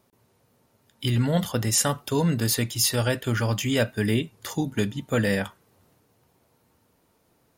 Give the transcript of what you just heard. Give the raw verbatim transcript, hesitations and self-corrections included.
Il montre des symptômes de ce qui serait aujourd'hui appelé trouble bipolaire.